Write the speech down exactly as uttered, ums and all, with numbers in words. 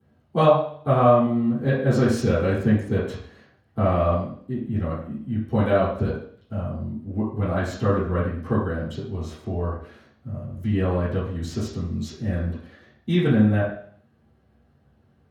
Well, um, a- as I said, I think that um, y- you know you point out that um, w- when I started writing programs, it was for uh, V L I W systems, and even in that